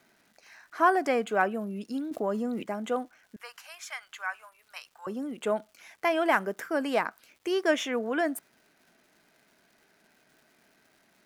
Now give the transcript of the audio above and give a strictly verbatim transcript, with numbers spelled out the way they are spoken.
Holiday 主要用于英国英语当中 ，Vacation 主要用于美国英语中，但有两个特例啊。第一个是无论